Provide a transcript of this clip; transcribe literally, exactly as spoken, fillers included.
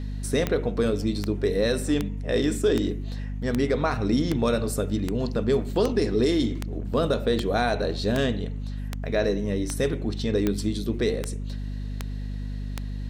sempre acompanha os vídeos do P S, é isso aí. Minha amiga Marli, mora no Sanville um, também o Vanderlei, o Vanda Feijoada, a Jane, a galerinha aí sempre curtindo aí os vídeos do P S.